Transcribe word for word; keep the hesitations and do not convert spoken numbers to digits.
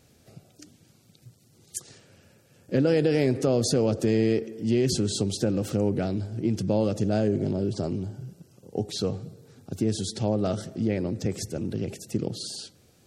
Eller är det rent av så att det är Jesus som ställer frågan, inte bara till lärjungarna utan också att Jesus talar genom texten direkt till oss?